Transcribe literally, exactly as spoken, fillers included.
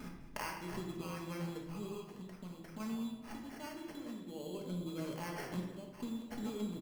Due to the bad weather that occurred in twenty twenty, we decided to enroll in below average introduction to the